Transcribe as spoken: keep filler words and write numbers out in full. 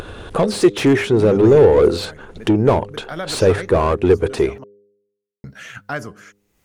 Constitutions and laws do not safeguard liberty.